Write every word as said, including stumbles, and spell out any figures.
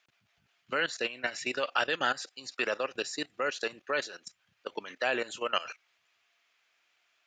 Bernstein ha sido además inspirador de Sid Bernstein Presents, documental en su honor.